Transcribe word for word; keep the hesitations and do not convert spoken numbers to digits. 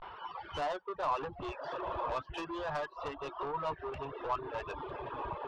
Prior to the Olympics, Australia had set a goal of winning one medal.